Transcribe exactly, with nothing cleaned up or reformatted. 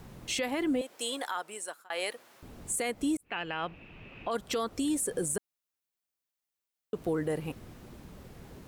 شہر میں تین آبی ذخائر، سینتیس تالاب اور چونتیس پولڈر ہیں۔